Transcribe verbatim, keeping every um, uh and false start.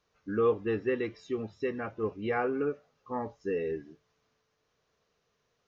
Lors des élections sénatoriales françaises.